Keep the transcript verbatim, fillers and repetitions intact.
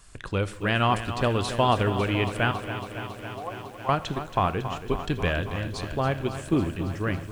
Cliff ran off to tell his father what he had found. Brought to the cottage, put to bed, and supplied with food and drink.